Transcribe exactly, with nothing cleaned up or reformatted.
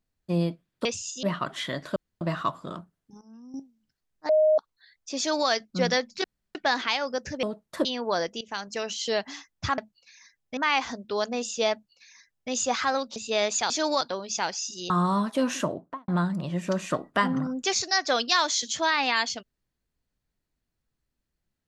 嗯，特西。别好吃，特别好喝。嗯，其实我觉嗯，得日日本还有个特别都特吸引我的地方，就是他们卖很多那些那些 Hello 这些小，其实我懂小西，哦，就是手办吗？你是说手办吗？嗯，就是那种钥匙串呀什么。